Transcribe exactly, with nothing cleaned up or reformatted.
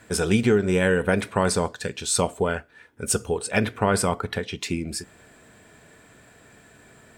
as a leader in the area of enterprise architecture software and supports enterprise architecture teams